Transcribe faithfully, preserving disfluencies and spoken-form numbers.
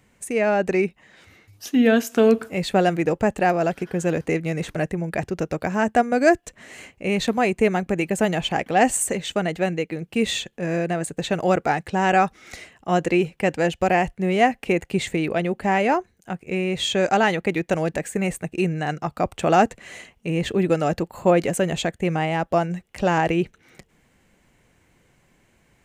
Szia, Adri! Sziasztok! És velem Vidó Petrával, aki közel öt évnyi önismereti munkát tudtatok a hátam mögött, és a mai témánk pedig az anyaság lesz, és van egy vendégünk is, nevezetesen Orbán Klára, Adri kedves barátnője, két kisfiú anyukája, és a lányok együtt tanultak színésznek, innen a kapcsolat, és úgy gondoltuk, hogy az anyaság témájában Klári